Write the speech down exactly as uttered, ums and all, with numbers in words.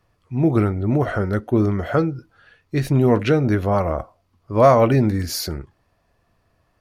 Mmugren-d Muḥend akked Mḥend i ten-yurǧan di berra, dɣa ɣlin deg-sen.